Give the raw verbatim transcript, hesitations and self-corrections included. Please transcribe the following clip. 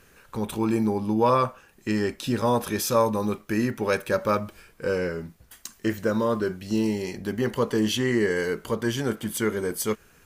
contrôler nos lois et qui rentre et sort dans notre pays pour être capable, euh, évidemment, de bien, de bien protéger, euh, protéger notre culture et d'être sûr